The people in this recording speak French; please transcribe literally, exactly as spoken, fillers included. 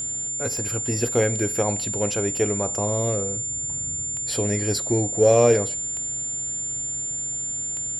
Ouais, ça lui ferait plaisir quand même de faire un petit brunch avec elle le matin, euh, sur Negresco ou quoi, et ensuite...